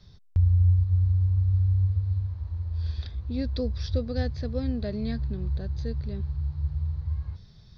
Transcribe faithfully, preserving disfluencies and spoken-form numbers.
youtube что брать с собой на дальняк на мотоцикле